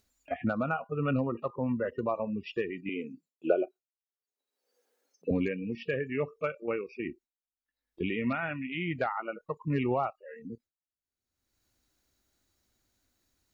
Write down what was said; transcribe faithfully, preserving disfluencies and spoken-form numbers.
احنا ما ناخذ منهم الحكم باعتبارهم مجتهدين، لا لا، ولأن المجتهد يخطئ ويصيب. الإمام إيده على الحكم الواقعي